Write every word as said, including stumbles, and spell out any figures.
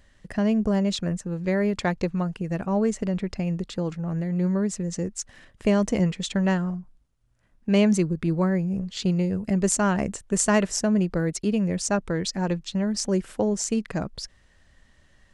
The cunning blandishments of a very attractive monkey that always had entertained the children on their numerous visits failed to interest her now. Mamsie would be worrying, she knew, and besides, the sight of so many birds eating their suppers out of generously full seed cups